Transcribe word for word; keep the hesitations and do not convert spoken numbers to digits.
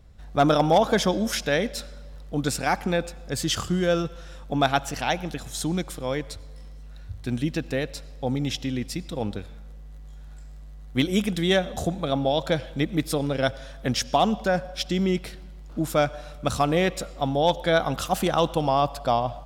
Wenn man am Morgen schon aufsteht und es regnet, es ist kühl und man hat sich eigentlich auf die Sonne gefreut, dann leidet dort auch meine stille Zeit darunter. Weil irgendwie kommt man am Morgen nicht mit so einer entspannten Stimmung rauf. Man kann nicht am Morgen an den Kaffeeautomat gehen